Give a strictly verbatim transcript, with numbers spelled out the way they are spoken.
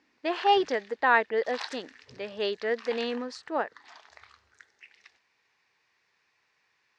They hated the title of king. They hated the name of Stuart.